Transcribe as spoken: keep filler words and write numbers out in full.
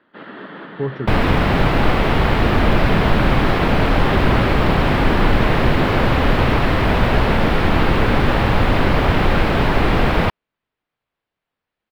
Portugal.